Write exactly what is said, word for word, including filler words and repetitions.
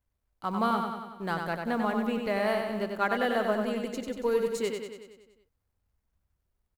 அம்மா, நான் கட்டின மண் வீட்டை இந்த கடல்ல வந்து இடிச்சிட்டு போயிடுச்சு.